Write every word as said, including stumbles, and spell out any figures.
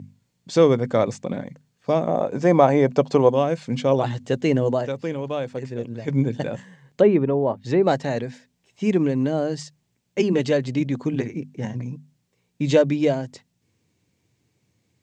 بسبب الذكاء الاصطناعي. فزي ما هي بتقتل وظائف إن شاء الله راح تعطينا وظائف تعطينا وظائف أكثر بإذن الله. طيب نواف، زي ما تعرف كثير من الناس أي مجال جديد يكون له يعني إيجابيات